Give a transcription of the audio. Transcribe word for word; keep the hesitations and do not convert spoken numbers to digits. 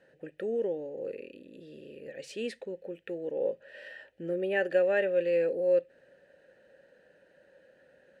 культуру и российскую культуру, но меня отговаривали от